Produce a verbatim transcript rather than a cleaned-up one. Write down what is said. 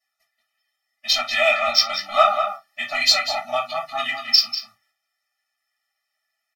Esatea errantzu ez dela, eta izantzat martan proiektu zuzun.